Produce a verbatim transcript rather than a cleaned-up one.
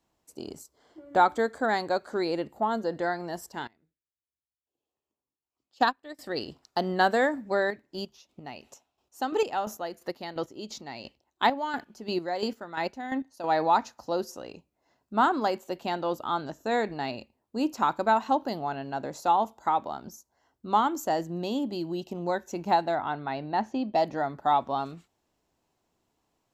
sixties. Doctor Karenga created Kwanzaa during this time. Chapter three, Another Word Each Night. Somebody else lights the candles each night. I want to be ready for my turn, so I watch closely. Mom lights the candles on the third night. We talk about helping one another solve problems. Mom says maybe we can work together on my messy bedroom problem.